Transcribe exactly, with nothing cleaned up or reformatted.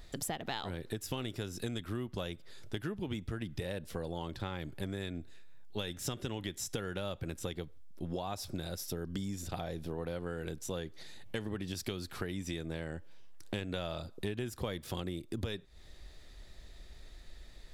upset about. Right. It's funny because in the group, like the group will be pretty dead for a long time, and then like something will get stirred up, and it's like a wasp nest or a bee's hive or whatever, and it's like everybody just goes crazy in there, and uh, it is quite funny, but.